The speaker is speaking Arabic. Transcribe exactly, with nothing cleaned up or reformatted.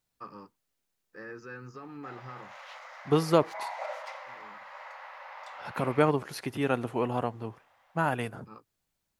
اه اه آه، زي نظام الهرم. بالظبط. اه كانوا بياخدوا فلوس كتيرة اللي فوق الهرم دول. ما علينا. اه